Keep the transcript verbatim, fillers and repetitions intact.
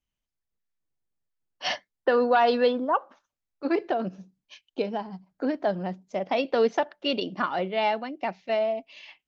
Tôi quay vlog cuối tuần, kiểu là cuối tuần là sẽ thấy tôi xách cái điện thoại ra quán cà phê,